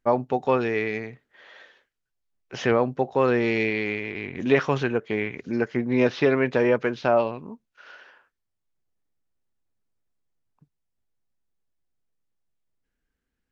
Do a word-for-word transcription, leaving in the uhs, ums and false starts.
va un poco de, se va un poco de lejos de lo que, lo que inicialmente había pensado, ¿no?